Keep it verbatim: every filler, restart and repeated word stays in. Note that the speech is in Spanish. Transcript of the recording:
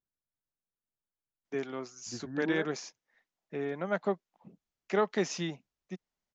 De los ¿De superhéroes. Eh, no me acuerdo, creo que sí.